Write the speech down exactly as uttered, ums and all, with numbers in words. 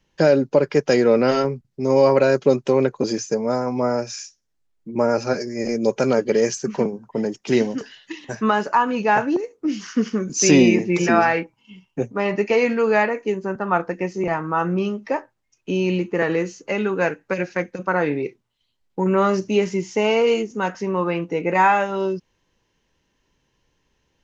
Al Parque Tayrona no habrá de pronto un ecosistema más, más eh, no tan agreste con, con el clima. ¿Más amigable? Sí, Sí, sí lo sí. hay. Imagínate que hay un lugar aquí en Santa Marta que se llama Minca y literal es el lugar perfecto para vivir. Unos dieciséis máximo veinte grados,